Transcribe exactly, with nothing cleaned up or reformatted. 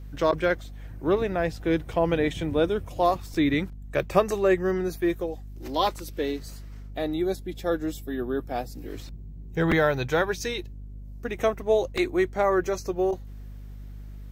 job jacks. Really nice, good combination. Leather cloth seating. Got tons of leg room in this vehicle, lots of space, and U S B chargers for your rear passengers. Here we are in the driver's seat. Pretty comfortable, eight way power adjustable.